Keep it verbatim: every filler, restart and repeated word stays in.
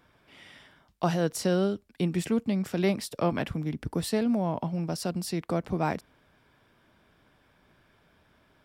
og havde taget en beslutning for længst om, at hun ville begå selvmord, og hun var sådan set godt på vej.